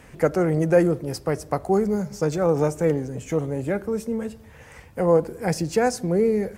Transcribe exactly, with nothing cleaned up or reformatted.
которые не дают мне спать спокойно. Сначала заставили, значит, «Черное зеркало» снимать, вот, а сейчас мы